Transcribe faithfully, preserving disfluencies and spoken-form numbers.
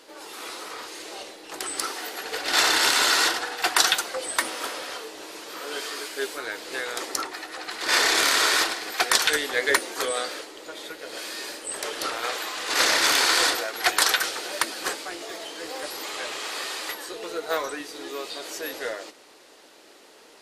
可以放两片啊，可以两个一起做啊。那十个来。啊，来不及。再放一个，一个一个。是不是他？我的意思是说，他这个。